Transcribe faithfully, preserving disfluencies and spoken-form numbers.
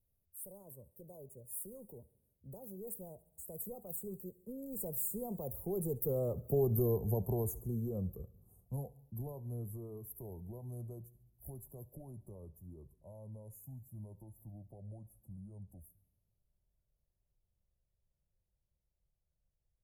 сразу кидайте ссылку, даже если статья по ссылке не совсем подходит э, под вопрос клиента. Но главное же что? Главное дать хоть какой-то ответ, а на сути, на то, чтобы помочь клиенту